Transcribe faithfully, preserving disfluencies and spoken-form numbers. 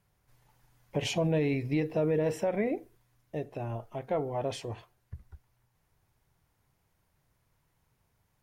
Pertsonei dieta bera ezarri, eta akabo arazoa.